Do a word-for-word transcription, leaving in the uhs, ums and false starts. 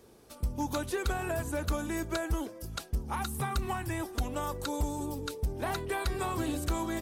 Ugochimeleze kolibenu. As someone if unaku. Let them know it's going.